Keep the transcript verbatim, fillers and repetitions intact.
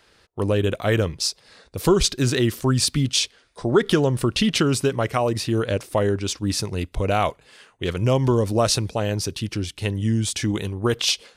related items. The first is a free speech curriculum for teachers that my colleagues here at FIRE just recently put out. We have a number of lesson plans that teachers can use to enrich